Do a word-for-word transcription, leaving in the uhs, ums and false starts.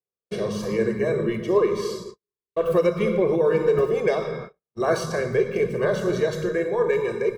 I'll say it again, rejoice. But for the people who are in the novena, last time they came to Mass was yesterday morning, and they